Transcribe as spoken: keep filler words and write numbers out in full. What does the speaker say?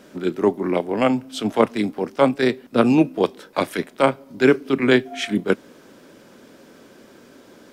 de droguri la volan sunt foarte importante, dar nu pot afecta drepturile și libertățile